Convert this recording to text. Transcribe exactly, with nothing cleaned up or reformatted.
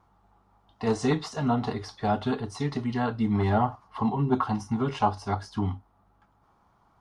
Der selbsternannte Experte erzählte wieder die mehr vom unbegrenzten Wirtschaftswachstum.